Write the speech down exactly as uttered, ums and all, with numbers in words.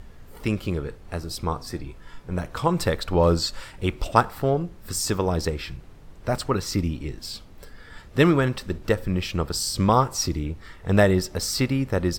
thinking of it as a smart city. And that context was a platform for civilization. That's what a city is. Then we went into the definition of a smart city, and that is a city that is